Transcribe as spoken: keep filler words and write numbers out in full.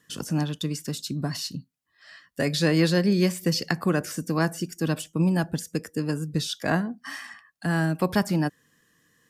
ocena rzeczywistości Basi. Także jeżeli jesteś akurat w sytuacji, która przypomina perspektywę Zbyszka, popracuj nad